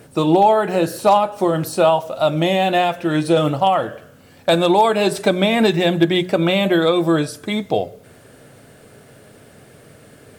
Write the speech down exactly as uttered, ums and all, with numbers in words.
The Lord has sought for himself a man after his own heart, and the Lord has commanded him to be commander over his people.